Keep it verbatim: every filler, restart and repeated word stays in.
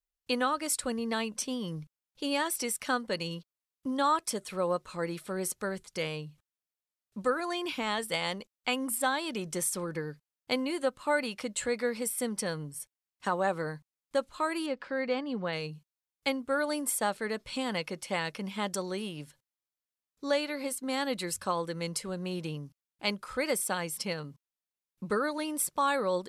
In August twenty nineteen, he asked his company not to throw a party for his birthday. Berling has an anxiety disorder and knew the party could trigger his symptoms. However, the party occurred anyway, and Berling suffered a panic attack and had to leave. Later, his managers called him into a meeting and criticized him. Berling spiraled